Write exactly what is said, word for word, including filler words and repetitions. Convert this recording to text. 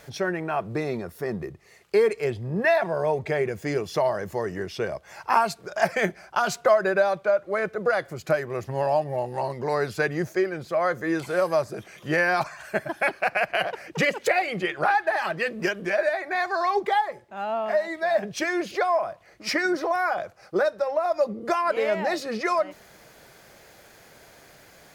concerning not being offended. It is never okay to feel sorry for yourself. I, I started out that way at the breakfast table this morning. Wrong, wrong, wrong. Gloria said, "You feeling sorry for yourself?" I said, "Yeah." Just change it right now. That ain't never okay. Oh, amen. Right. Choose joy. Choose life. Let the love of God yeah. in. This is your...